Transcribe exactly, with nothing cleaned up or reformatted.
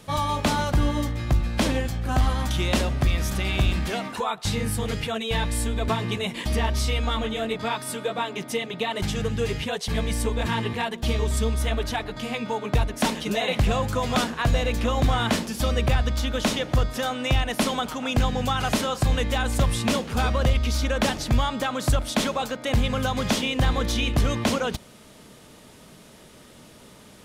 어 봐도 될까. Get up and stand up. 꽉 쥔 손을 편히 악수가 반기네. 다친 맘을 연히 박수가 반길 때 미간에 주름들이 펴지며 미소가 하늘 가득해. 웃음샘을 자극해 행복을 가득 삼키네. Let it go go ma, I let it go ma. 두 손에 가득 쥐고 싶었던 내 안에 소만큼이 너무 많아서 손에 닿을 수 없이 높아버릴 게 싫어. 다친 마음 담을 수 없이 좁아. 그땐 힘을 너무 쥔 나머지 툭 부러져.